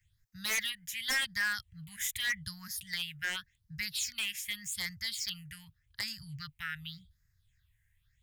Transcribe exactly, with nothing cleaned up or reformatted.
ꯃꯦꯔꯨꯠ ꯖꯤꯂꯥꯗ booster dose ꯂꯩꯕ vaccination ꯁꯦꯟꯇꯔꯁꯤꯡꯗꯨ ꯑꯩ ꯎꯕ ꯄꯥꯝꯃꯤ꯫